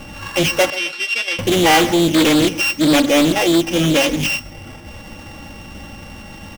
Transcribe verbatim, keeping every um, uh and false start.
È stata inclusa nel primo album di remix di Madonna, You Can Dance.